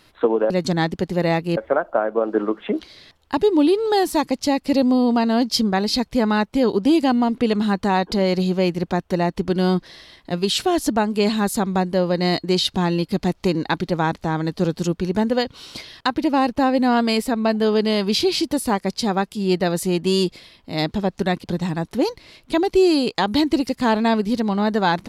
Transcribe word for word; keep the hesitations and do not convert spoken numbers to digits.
ජනාධිපතිවරයාගේ අපි මුලින්ම සාකච්ඡා කරමු මනෝජ් බල ශක්තිය අමාත්‍ය උදේ ගම්මන්පිල මහතාට එරෙහිව ඉදිරිපත් වෙලා තිබුණු විශ්වාස භංගය හා සම්බන්ධ වන දේශපාලනික පැත්තෙන් අපිට වාර්තා වන තොරතුරු පිළිබඳව අපිට වාර්තා වෙනවා මේ සම්බන්ධ වන විශේෂිත සාකච්ඡාවක් ඊයේ දවසේදී පවත්වුණා කි ප්‍රධානත්වයෙන් කැමැති අභ්‍යන්තරික කාරණා විදිහට මොනවද වාර්තා